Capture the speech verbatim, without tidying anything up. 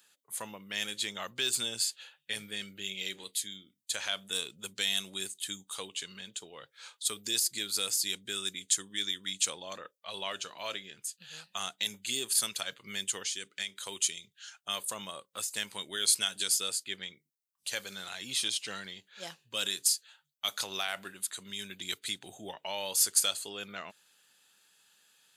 from a managing our business and then being able to to have the the bandwidth to coach and mentor. So this gives us the ability to really reach a lot of, a larger audience mm-hmm. uh, and give some type of mentorship and coaching uh, from a, a standpoint where it's not just us giving Kevin and Aisha's journey, yeah. but it's a collaborative community of people who are all successful in their own